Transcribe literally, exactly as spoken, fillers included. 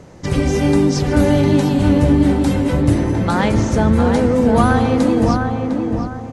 In spring, my summer wine is